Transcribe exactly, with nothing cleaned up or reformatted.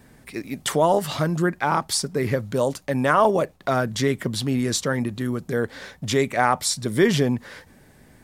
twelve hundred apps that they have built. And now what uh, Jacobs Media is starting to do with their Jake Apps division